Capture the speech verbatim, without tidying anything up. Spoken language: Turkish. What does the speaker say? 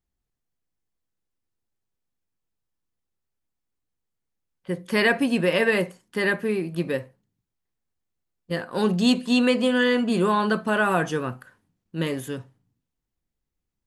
Te- terapi gibi, evet, terapi gibi. Ya onu giyip giymediğin önemli değil. O anda para harcamak mevzu.